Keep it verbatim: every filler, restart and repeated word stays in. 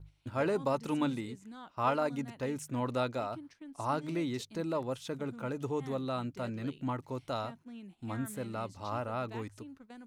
ಹಳೆ ಬಾತ್ರೂಮಲ್ಲಿ ಹಾಳಾಗಿದ್ ಟೈಲ್ಸ್ ನೋಡ್ದಾಗ ಆಗ್ಲೇ ಎಷ್ಟೆಲ್ಲ ವರ್ಷಗಳ್ ಕಳೆದ್ಹೋದ್ವಲ ಅಂತ ನೆನ್ಪ್ ಮಾಡ್ಕೋತಾ ಮನ್ಸೆಲ್ಲ ಭಾರ ಆಗೋಯ್ತು.